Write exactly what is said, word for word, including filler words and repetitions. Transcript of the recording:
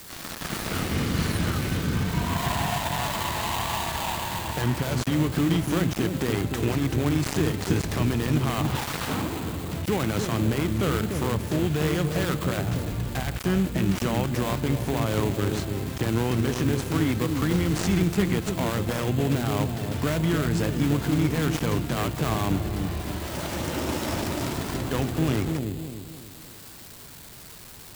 M C A S Iwakuni Friendship Day twenty twenty-six is coming in hot. Join us on May third for a full day of aircraft, action, and jaw-dropping flyovers. General admission is free, but premium seating tickets are available now. Grab yours at iwakuni airshow dot com. Don't blink.